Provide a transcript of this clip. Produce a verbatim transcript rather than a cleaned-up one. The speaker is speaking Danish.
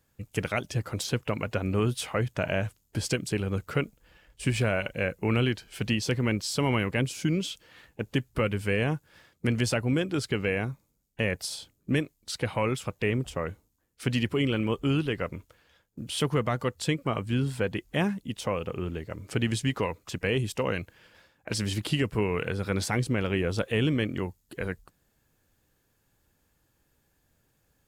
generelt det her koncept om, at der er noget tøj, der er bestemt til eller noget køn, synes jeg er underligt, fordi så, kan man, så må man jo gerne synes, at det bør det være. Men hvis argumentet skal være, at mænd skal holdes fra dametøj, fordi de på en eller anden måde ødelægger dem, så kunne jeg bare godt tænke mig at vide, hvad det er i tøjet, der ødelægger dem. Fordi hvis vi går tilbage i historien, altså hvis vi kigger på altså renæssancemalerier, så alle mænd jo altså,